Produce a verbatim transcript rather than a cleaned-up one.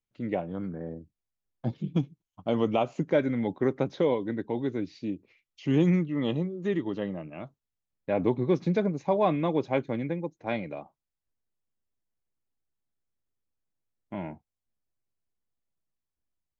웃긴 게 아니었네. 아니, 뭐, 나스까지는 뭐 그렇다 쳐. 근데 거기서, 씨, 주행 중에 핸들이 고장이 났냐? 야, 너 그거 진짜 근데 사고 안 나고 잘 견인된 것도 다행이다. 어.